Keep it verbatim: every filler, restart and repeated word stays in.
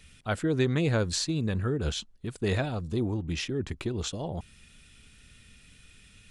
I fear they may have seen and heard us. If they have, they will be sure to kill us all."